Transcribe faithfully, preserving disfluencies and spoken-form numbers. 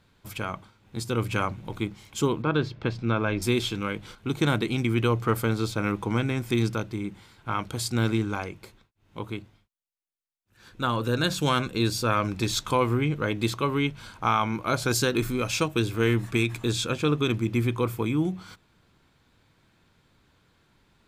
job instead of jam. Okay, so that is personalization, right? Looking at the individual preferences and recommending things that they um, personally like. Okay, now the next one is um, discovery, right? Discovery, um, as I said, if your shop is very big, it's actually going to be difficult for you